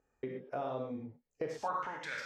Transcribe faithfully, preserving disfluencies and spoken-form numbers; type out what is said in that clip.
Um, it sparked protests.